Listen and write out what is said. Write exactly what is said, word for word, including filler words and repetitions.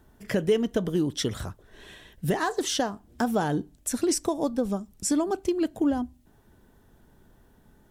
לקדם את הבריאות שלך. ואז אפשר, אבל צריך לזכור עוד דבר, זה לא מתאים לכולם.